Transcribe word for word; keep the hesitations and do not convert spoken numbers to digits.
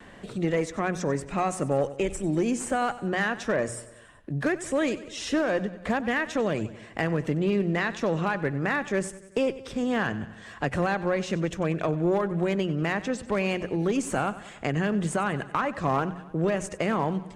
Making today's crime stories possible, it's Leesa Mattress. Good sleep should come naturally, and with the new natural hybrid mattress, it can. A collaboration between award-winning mattress brand Leesa and home design icon West Elm.